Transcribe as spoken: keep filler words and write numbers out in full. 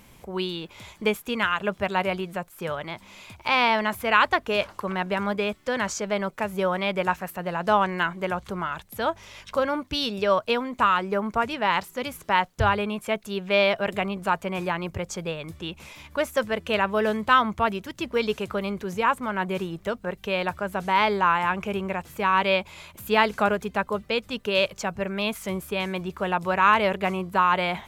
cui destinarlo per la realizzazione. È una serata che, come abbiamo detto, nasceva in occasione della festa della donna dell'otto marzo, con un piglio e un taglio un po' diverso rispetto alle iniziative organizzate negli anni precedenti. Questo perché la volontà un po' di tutti quelli che con entusiasmo hanno aderito, perché la cosa bella è anche ringraziare sia il coro Tita Coppetti, che ci ha permesso insieme di collaborare e organizzare